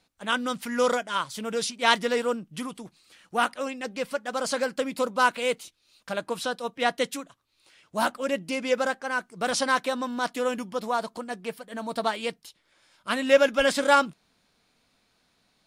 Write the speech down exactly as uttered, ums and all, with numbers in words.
naannoon filloorradhaa sinodoosii dhiyaa jala yeroon jirutu Waaqayyoon dhaggeeffadha bara sagaltamii torbaa ka'eeti kalakkoofsa Itoophiyaatti jechuudha. Waaqayyo deddeebi'ee bara kana bara sanaa kee ammammaatti yeroo dubbatu waa tokko dhaggeeffadha namoota baay'eetti. Ani illee balbala sirraa